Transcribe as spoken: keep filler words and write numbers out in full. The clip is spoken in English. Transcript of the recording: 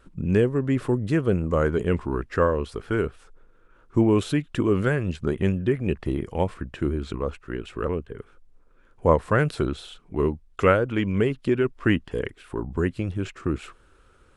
never be forgiven by the Emperor Charles the Fifth, who will seek to avenge the indignity offered to his illustrious relative, while Francis will gladly make it a pretext for breaking his truce.